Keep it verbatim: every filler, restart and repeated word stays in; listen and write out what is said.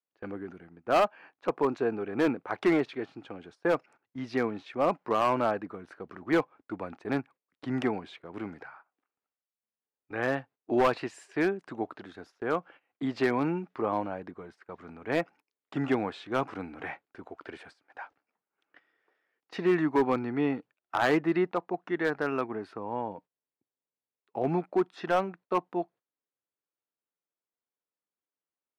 제목의 노래입니다. 첫 번째 노래는 박경혜 씨가 신청하셨어요. 이재훈 씨와 브라운 아이드 걸스가 부르고요. 두 번째는 김경호 씨가 부릅니다. 네, 오아시스 두 곡 들으셨어요. 이재훈, 브라운 아이드 걸스가 부른 노래, 김경호 씨가 부른 노래 두 곡 들으셨습니다. 칠일육오 번님이 아이들이 떡볶이를 해달라고 그래서 어묵꼬치랑 떡볶이